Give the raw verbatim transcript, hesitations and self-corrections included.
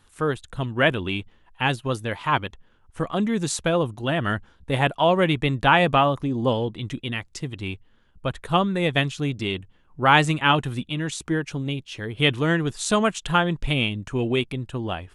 first come readily, as was their habit, for under the spell of glamour they had already been diabolically lulled into inactivity. But come they eventually did, rising out of the inner spiritual nature he had learned with so much time and pain to awaken to life.